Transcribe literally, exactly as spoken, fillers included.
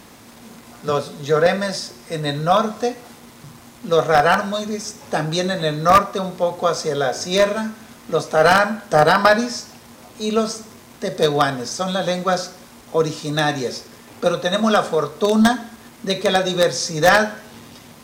los yoremes en el norte, los rarámuris también en el norte, un poco hacia la sierra, los tarán, tarámaris y los tepehuanes, son las lenguas originarias. Pero tenemos la fortuna de que la diversidad